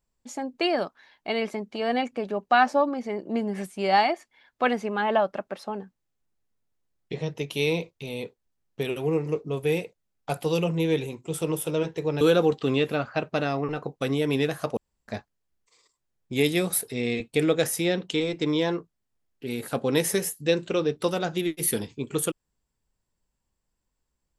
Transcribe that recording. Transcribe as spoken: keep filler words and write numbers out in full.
sentido, en el sentido en el que yo paso mis, eh, mis necesidades por encima de la otra persona. Fíjate que, eh, pero uno lo, lo ve a todos los niveles, incluso no solamente con... Tuve la oportunidad de trabajar para una compañía minera japonesa. Y ellos, eh, ¿qué es lo que hacían? Que tenían eh, japoneses dentro de todas las divisiones, incluso